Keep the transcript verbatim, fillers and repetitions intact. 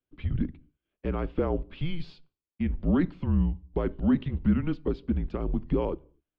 therapeutic. And I found peace in breakthrough by breaking bitterness by spending time with God.